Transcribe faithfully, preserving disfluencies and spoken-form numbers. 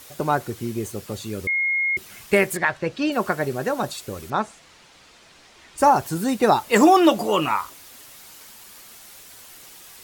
アットマーク ティービーエスドットシーオードットジェーピー 哲学的の係までお待ちしております。さあ、続いては、絵本のコーナー。